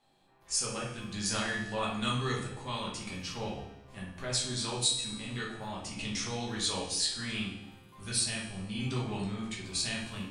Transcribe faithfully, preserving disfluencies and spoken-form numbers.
Select the desired lot number of the quality control, and press Results to enter Quality Control Results screen. The sample needle will move to the sampling